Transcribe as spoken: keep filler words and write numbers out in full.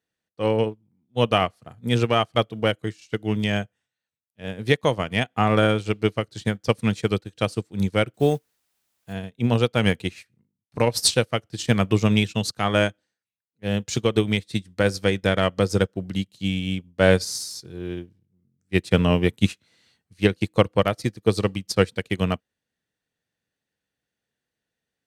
to młoda Afra. Nie żeby Afra tu była jakoś szczególnie wiekowa, nie? Ale żeby faktycznie cofnąć się do tych czasów uniwerku i może tam jakieś prostsze faktycznie na dużo mniejszą skalę przygody umieścić bez Vadera, bez Republiki, bez wiecie, no jakichś wielkich korporacji, tylko zrobić coś takiego na